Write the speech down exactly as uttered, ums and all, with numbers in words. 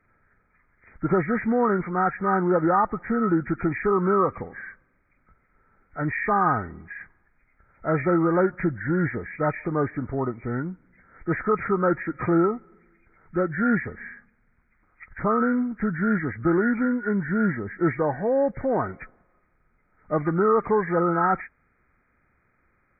Because this morning from Acts nine we have the opportunity to consider miracles and signs as they relate to Jesus. That's the most important thing. The Scripture makes it clear that Jesus, turning to Jesus, believing in Jesus, is the whole point of the miracles that are in Acts